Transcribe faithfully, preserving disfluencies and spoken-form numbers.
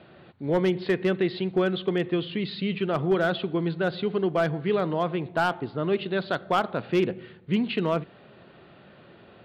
Um homem de setenta e cinco anos cometeu suicídio na rua Horácio Gomes da Silva, no bairro Vila Nova, em Tapes, na noite dessa quarta-feira, vinte e nove